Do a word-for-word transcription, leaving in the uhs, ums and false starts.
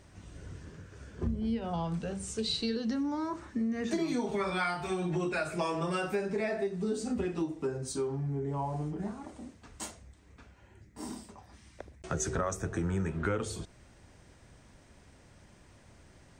Jo, bet su šildymu, nežinau. Trijų kvadratų butas Londono centre, tik du šimtai tūkstančių milijonų milijardų. Atsikraustė kaimynai garsus.